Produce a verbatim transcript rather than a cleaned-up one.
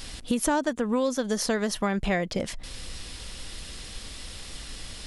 He saw that the rules of the service were imperative.